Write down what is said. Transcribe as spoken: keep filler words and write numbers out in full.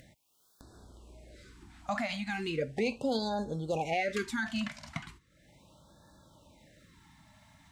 Okay, you're gonna need a big pan and you're gonna add your turkey.